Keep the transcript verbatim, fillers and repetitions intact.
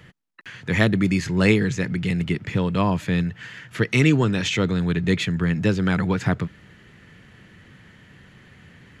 there had to be these layers that began to get peeled off. And for anyone that's struggling with addiction, Brent, it doesn't matter what type of